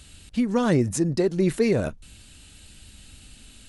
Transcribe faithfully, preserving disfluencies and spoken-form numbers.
He writhes in deadly fear.